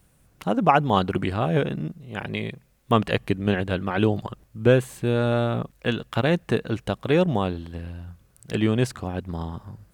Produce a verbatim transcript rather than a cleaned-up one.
هذا بعد ما أدري بها، يعني ما متأكد من عندها المعلومة. بس قرأت التقرير مال اليونسكو عد ما